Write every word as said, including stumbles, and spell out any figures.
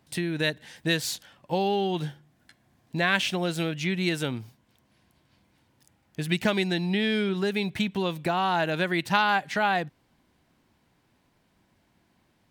too, that this old nationalism of Judaism is becoming the new living people of God of every t- tribe.